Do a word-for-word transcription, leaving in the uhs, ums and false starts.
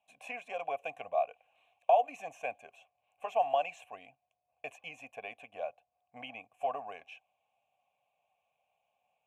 here's the other way of thinking about it. All these incentives, first of all, money's free. It's easy today to get, meaning for the rich.